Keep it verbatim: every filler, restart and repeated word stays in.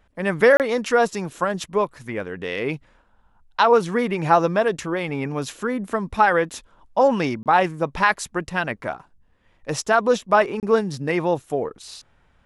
In a very interesting French book the other day, I was reading how the Mediterranean was freed from pirates only by the Pax Britannica, established by England's naval force.